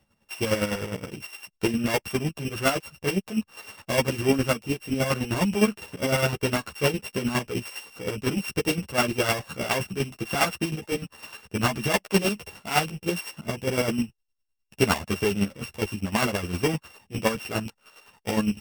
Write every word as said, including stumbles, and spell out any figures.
äh, bin absolut in der Schweiz vertreten, aber ich wohne seit vierzehn Jahren in Hamburg, äh, den Akzent, den habe ich äh, berufsbedingt, weil ich ja auch äh, ausgebildeter Schauspieler bin, den habe ich abgelegt eigentlich, aber ähm, genau, deswegen spreche ich normalerweise so in Deutschland und